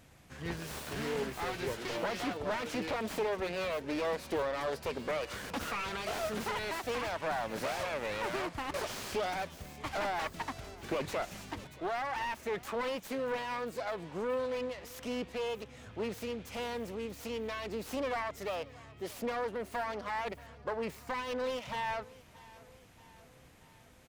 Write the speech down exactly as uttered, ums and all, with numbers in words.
Why don't you, why don't you come sit over here at the Yo store and I'll just take a break? Fine, I got some serious female problems, whatever, you know? Shut up. Good, shut. Well, after twenty-two rounds of grueling ski pig, we've seen tens, we've seen nines, we've seen it all today. The snow has been falling hard, but we finally have